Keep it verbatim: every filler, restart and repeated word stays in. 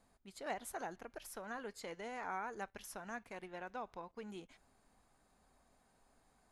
Viceversa, l'altra persona lo cede alla persona che arriverà dopo. Quindi